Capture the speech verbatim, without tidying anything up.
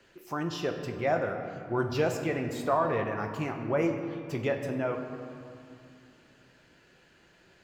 friendship together. We're just getting started, and I can't wait to get to know